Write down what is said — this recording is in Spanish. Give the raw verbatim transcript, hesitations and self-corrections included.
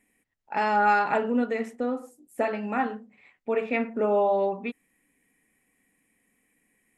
Uh, algunos de estos salen mal. Por ejemplo,